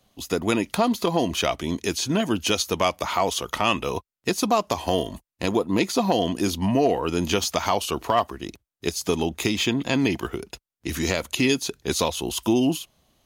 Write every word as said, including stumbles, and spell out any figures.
that when it comes to home shopping, it's never just about the house or condo. It's about the home. And what makes a home is more than just the house or property. It's the location and neighborhood. If you have kids, it's also schools,